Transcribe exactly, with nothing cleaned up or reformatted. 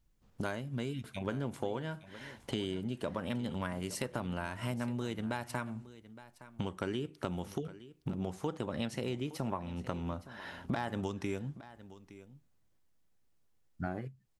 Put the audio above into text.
Đấy, mấy phỏng vấn đường phố nhá, thì như kiểu bọn em nhận ngoài thì sẽ tầm là hai năm mươi đến ba trăm một clip, tầm một phút. Một phút thì bọn em sẽ edit trong vòng tầm ờ, ba đến bốn tiếng. Đấy.